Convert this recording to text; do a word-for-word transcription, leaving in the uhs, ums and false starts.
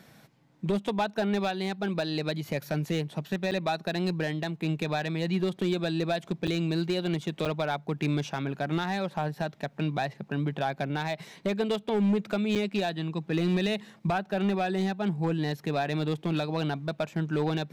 दोस्तों बात करने वाले हैं अपन बल्लेबाजी सेक्शन से। सबसे पहले बात करेंगे ब्रेंडन किंग के बारे में। यदि दोस्तों ये बल्लेबाज को प्लेइंग मिलती है तो निश्चित तौर पर आपको टीम में शामिल करना है और साथ ही साथ कैप्टन वाइस कैप्टन भी ट्राई करना है, लेकिन दोस्तों उम्मीद कमी है कि आज इनको प्लेइंग मिले। बात करने वाले हैं अपन होलनेस के बारे में। दोस्तों लगभग नब्बे परसेंट लोगों ने